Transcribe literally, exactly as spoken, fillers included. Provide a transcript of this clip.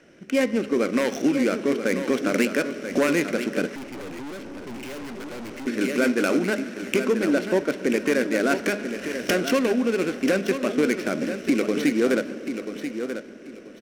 ¿Qué años gobernó Julio Acosta en Costa Rica? ¿Cuál es la superficie? ¿Es el plan de la una? ¿Qué comen las focas peleteras de Alaska? Tan solo uno de los aspirantes pasó el examen y lo consiguió de la...